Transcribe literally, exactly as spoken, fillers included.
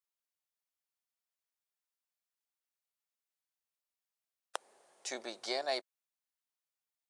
To begin a